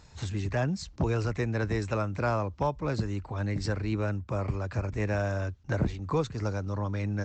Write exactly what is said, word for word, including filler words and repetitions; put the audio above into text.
Els visitants poder-los atendre des de l'entrada del poble, és a dir, quan ells arriben per la carretera de Regencós, que és la que normalment